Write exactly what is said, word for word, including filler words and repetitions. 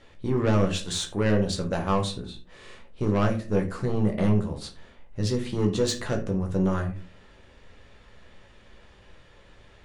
He relished the squareness of the houses. He liked their clean angles, as if he had just cut them with a knife.